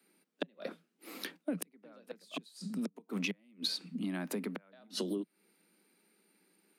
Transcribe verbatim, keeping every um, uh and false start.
Anyway, I think about that's just the book of James. You know, I think about absolutely.